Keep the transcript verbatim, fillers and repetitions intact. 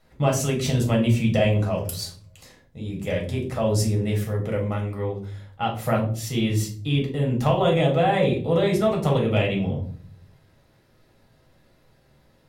My selection is my nephew Dane Coles. There you go, get Colesy in there for a bit of mongrel. Up front says Ed in Tolaga Bay, although he's not in Tolaga Bay anymore.